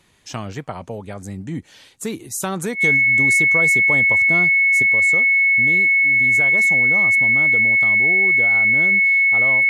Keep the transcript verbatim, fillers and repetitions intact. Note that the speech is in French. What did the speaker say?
changer par rapport au gardien de but. Tu sais, sans dire que le dossier Price n'est pas important, c'est pas ça, mais les arrêts sont là en ce moment de Montembeault, de Hammond. Alors,